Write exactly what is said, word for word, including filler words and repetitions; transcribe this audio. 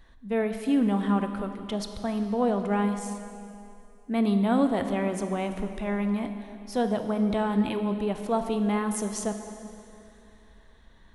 Very few know how to cook just plain boiled rice. Many know that there is a way of preparing it so that when done it will be a fluffy mass of sep-